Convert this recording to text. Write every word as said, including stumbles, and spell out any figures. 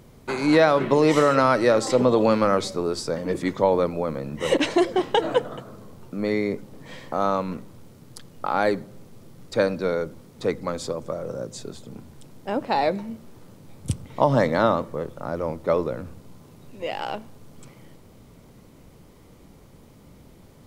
Yeah, believe it or not, yeah, some of the women are still the same, if you call them women. But me, um, I tend to take myself out of that system. Okay. I'll hang out, but I don't go there. Yeah.